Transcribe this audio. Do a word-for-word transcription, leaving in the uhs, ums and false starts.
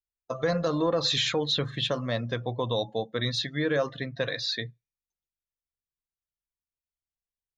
La band allora si sciolse ufficialmente poco dopo per inseguire altri interessi.